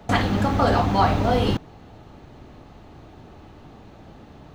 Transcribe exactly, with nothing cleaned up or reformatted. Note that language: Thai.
สถานีนี้ก็เปิดออกบ่อยเว้ย